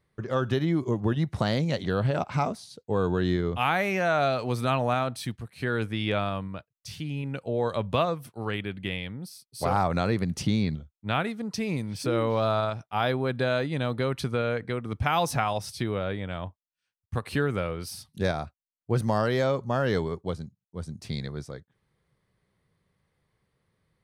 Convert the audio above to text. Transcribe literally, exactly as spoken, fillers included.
Or did you? Or were you playing at your house, or were you? I uh, was not allowed to procure the um, teen or above rated games. So wow, not even teen. Not even teen. So uh, I would, uh, you know, go to the go to the pal's house to, uh, you know, procure those. Yeah. Was Mario? Mario wasn't wasn't teen. It was like